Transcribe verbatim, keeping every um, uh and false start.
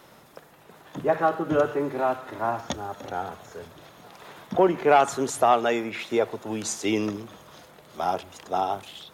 Jaká to byla tenkrát krásná práce. Kolikrát jsem stál na jevišti jako tvůj syn, tváří v tvář.